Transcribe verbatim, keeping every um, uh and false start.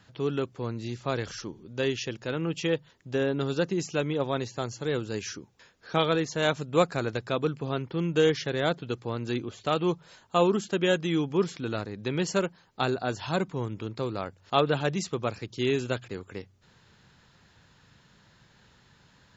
ټول پونځي فارغ شو د شل کلنو چې د نهضت اسلامي افغانستان سره یو ځای شو. ښاغلی سیاف دوه کاله د کابل پوهنتون د شریعتو د پوهنځي استادو او وروسته بیا د یو بورس له لارې د مصر الازهر پوهنتون ته ولاړ او د حدیث په برخه کې زده کړې وکړې.